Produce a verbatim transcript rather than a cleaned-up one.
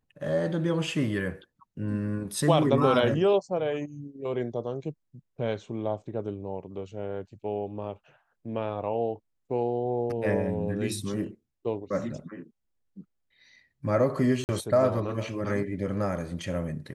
Eh, dobbiamo scegliere. Mm, se vuoi Guarda, allora mare, io sarei orientato anche eh, sull'Africa del Nord, cioè tipo Mar- è Marocco, bellissimo. Io- Egitto, queste, Guarda, Marocco io ci sono queste stato, però zone. ci vorrei ritornare, sinceramente.